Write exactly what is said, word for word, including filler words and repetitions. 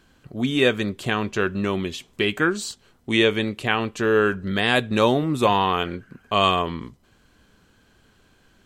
We have encountered gnomish bakers. We have encountered mad gnomes on um,